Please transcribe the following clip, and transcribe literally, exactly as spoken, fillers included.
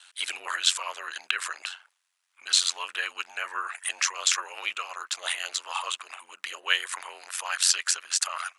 Even were his father indifferent, Missus Loveday would never entrust her only daughter to the hands of a husband who would be away from home five-sixths of his time.